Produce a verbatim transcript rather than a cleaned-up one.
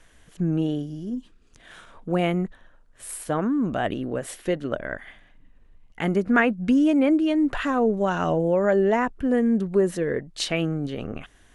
me when somebody was fiddler. And it might be an Indian powwow or a Lapland wizard changing.